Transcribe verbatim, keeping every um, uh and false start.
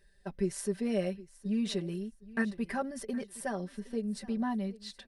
up is severe, usually, and becomes in itself a thing to be managed.